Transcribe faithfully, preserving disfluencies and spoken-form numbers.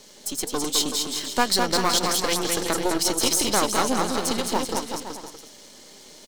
Хотите получить. Также на домашних страницах торговых сетей всегда указан автотелефон.